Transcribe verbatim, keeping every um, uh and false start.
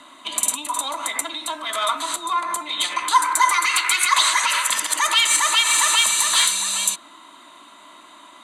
Mi Jorge, maldita nueva, anda a jugar con ella.